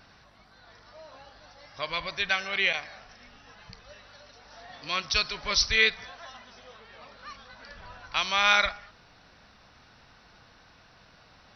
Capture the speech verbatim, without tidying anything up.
সভাপতি ডাঙৰীয়া, মঞ্চত উপস্থিত আমাৰ